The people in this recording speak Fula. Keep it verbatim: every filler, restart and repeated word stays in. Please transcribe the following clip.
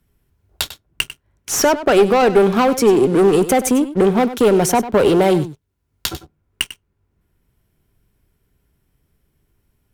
sappo e go'o ɗum hauti ɗum e tati ɗum hokkema sappo e nayi.